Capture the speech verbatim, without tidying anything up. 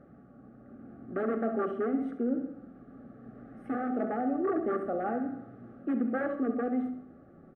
devem estar conscientes que se não trabalham, não têm salário e depois não podem